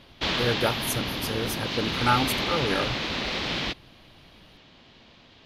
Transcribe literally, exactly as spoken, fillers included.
Their death sentences had been pronounced earlier.